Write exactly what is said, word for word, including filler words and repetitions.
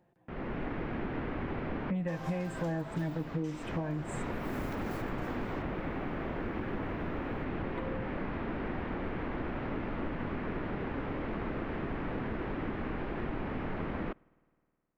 He that pays last never pays twice.